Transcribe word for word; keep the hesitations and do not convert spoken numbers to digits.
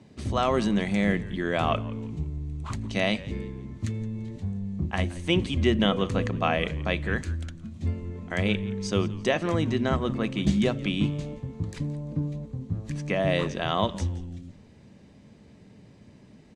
Flowers in their hair, you're out. Okay? I think he did not look like a bi biker. Alright, so definitely did not look like a yuppie. This guy is out.